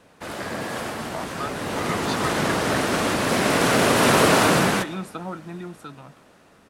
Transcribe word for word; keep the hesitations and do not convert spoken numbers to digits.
الصراحه والاثنين ليهم استخدامات.